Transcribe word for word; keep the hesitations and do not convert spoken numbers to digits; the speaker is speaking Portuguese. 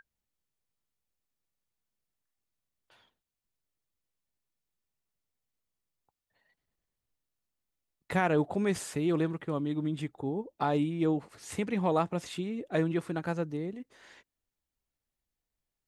Cara, eu comecei, eu lembro que um amigo me indicou, aí eu sempre enrolar pra assistir, aí um dia eu fui na casa dele.